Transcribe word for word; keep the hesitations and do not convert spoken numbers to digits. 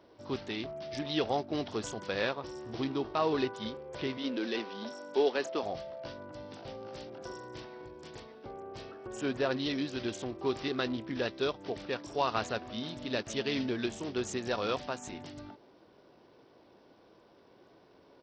Côté, Julie rencontre son père, Bruno Paoletti, Kevin Levy, au restaurant. Ce dernier use de son côté manipulateur pour faire croire à sa fille qu'il a tiré une leçon de ses erreurs passées.